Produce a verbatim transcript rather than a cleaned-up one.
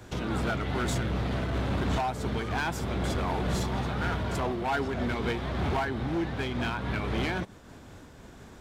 That a person could possibly ask themselves. So why would know they? Why would they not know the answer?